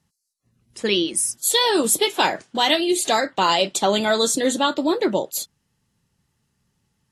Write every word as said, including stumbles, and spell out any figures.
Please. So, Spitfire, why don't you start by telling our listeners about the Wonderbolts?